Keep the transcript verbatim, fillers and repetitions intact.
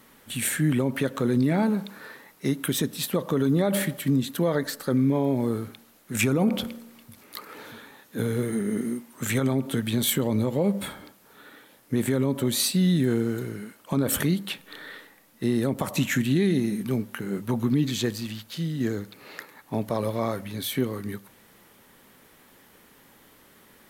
qui fut l'Empire colonial, et que cette histoire coloniale fut une histoire extrêmement euh, violente, euh, violente bien sûr en Europe, mais violente aussi euh, en Afrique, et en particulier, donc euh, Bogumil Djadziviki euh, en parlera bien sûr mieux